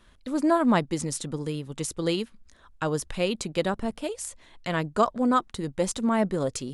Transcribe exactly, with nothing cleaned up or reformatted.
It was none of my business to believe or disbelieve. I was paid to get up her case, and I got one up to the best of my ability.